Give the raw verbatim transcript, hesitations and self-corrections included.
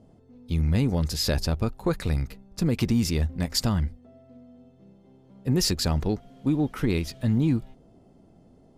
You may want to set up a quick link to make it easier next time. In this example, we will create a new